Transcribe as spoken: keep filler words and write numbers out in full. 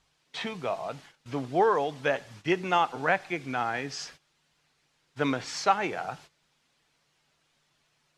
to God, the world that did not recognize the Messiah